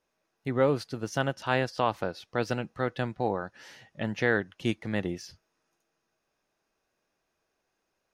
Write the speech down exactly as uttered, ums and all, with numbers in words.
He rose to the Senate's highest office, President pro tempore, and chaired key committees.